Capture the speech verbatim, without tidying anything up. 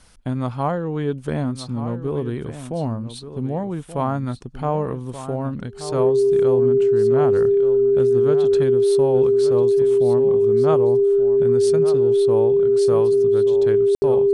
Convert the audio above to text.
And the higher we advance in the nobility of forms, the more we find that the power of the form excels the elementary matter, as the vegetative soul excels the form of the metal, and the sensitive soul excels the vegetative soul.